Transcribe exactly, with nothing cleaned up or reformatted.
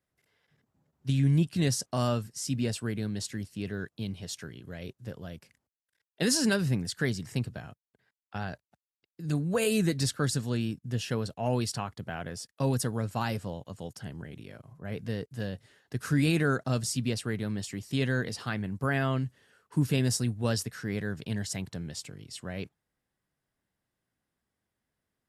the uniqueness of C B S Radio Mystery Theater in history, right? That like, and this is another thing that's crazy to think about. Uh, the way that discursively the show is always talked about is, oh, it's a revival of old time radio, right? The the the creator of C B S Radio Mystery Theater is Hyman Brown, who famously was the creator of Inner Sanctum Mysteries, right?